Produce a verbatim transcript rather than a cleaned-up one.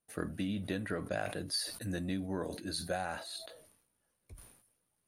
for B. dendrobatids in the New World is vast.